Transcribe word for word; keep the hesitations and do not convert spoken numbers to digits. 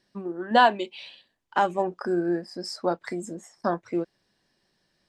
on a, mais avant que ce soit prise, enfin pris au